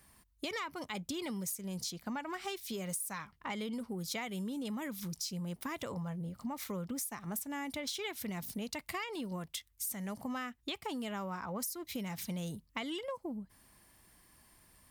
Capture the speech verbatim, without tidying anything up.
Yana bin addinin Musulunci kamar mahaifiyarsa. Ali Nuhu jarumi ne marubuci mai bada umarni kuma furodusa a masana'antar shirya fina-finai ta Kannywood, sannan kuma yakan yi rawa a wasu fina-finai. Ali Nuhu